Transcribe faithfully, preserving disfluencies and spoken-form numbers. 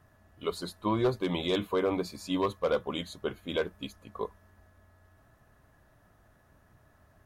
Los estudios de Miguel fueron decisivos para pulir su perfil artístico.